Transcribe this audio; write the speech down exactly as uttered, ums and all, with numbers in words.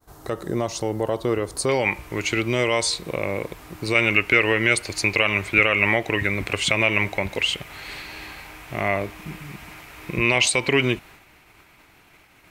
Как и наша лаборатория в целом, в очередной раз э, заняли первое место в Центральном федеральном округе на профессиональном конкурсе. Э, наши сотрудники